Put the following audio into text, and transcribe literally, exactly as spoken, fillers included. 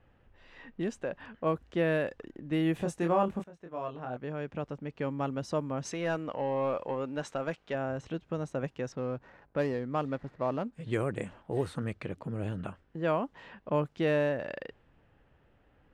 Just det. Och eh, det är ju festival på festival här. Vi har ju pratat mycket om Malmö sommarscen och, och nästa vecka, slut på nästa vecka så börjar ju Malmöfestivalen. Gör det. Och så mycket det kommer att hända. Ja, och eh,